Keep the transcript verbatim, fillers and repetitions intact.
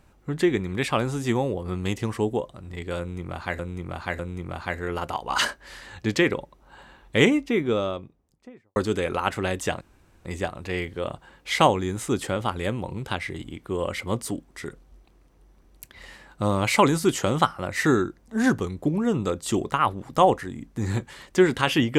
说这个你们这少林寺济公我们没听说过，那个你们还是你们还是你们还是拉倒吧，就这种。哎，这个这时候就得拉出来讲一讲这个少林寺拳法联盟它是一个什么组织。呃，少林寺拳法呢是日本公认的九大武道之一，就是它是一个